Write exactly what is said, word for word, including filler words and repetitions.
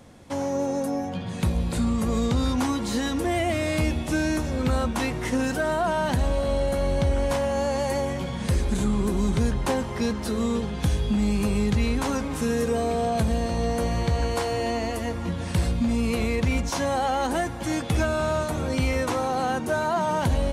तू मुझ में इतना बिखरा है, रूह तक तू मेरी उतरा है, मेरी चाहत का ये वादा है।